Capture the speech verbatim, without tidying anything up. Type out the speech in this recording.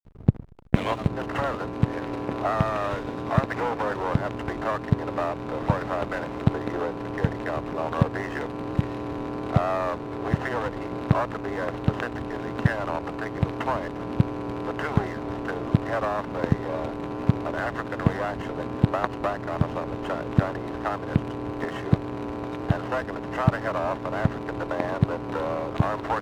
Hello? Mister President, uh, Army Goldberg will have to be talking in about uh, forty-five minutes to the U N Security Council on Rhodesia. Uh, we feel that he ought to be as specific as he can on particular points for two reasons: to head off a, uh, an African reaction that can bounce back on us on the Chi Chinese communist issue, and second, to try to head off an African demand that uh, armed forces